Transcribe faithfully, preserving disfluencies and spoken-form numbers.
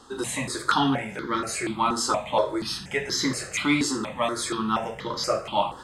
the sense of comedy that runs through one subplot, we get the sense of treason that runs through another plot subplot.